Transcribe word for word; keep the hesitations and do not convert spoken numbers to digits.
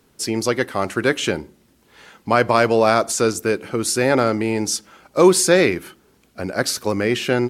seems like a contradiction. My Bible app says that Hosanna means, "Oh, save," an exclamation